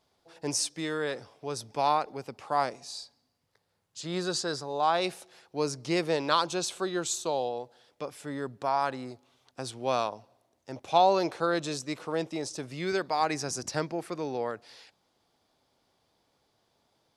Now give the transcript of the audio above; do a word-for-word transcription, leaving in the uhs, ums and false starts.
and spirit was bought with a price. Jesus' life was given not just for your soul, but for your body as well. And Paul encourages the Corinthians to view their bodies as a temple for the Lord.